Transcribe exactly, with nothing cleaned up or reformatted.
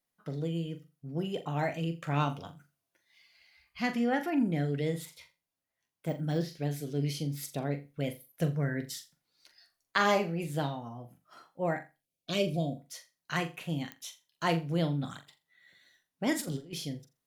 believe we are a problem. Have you ever noticed that most resolutions start with the words, I resolve, or I won't, I can't, I will not? Resolutions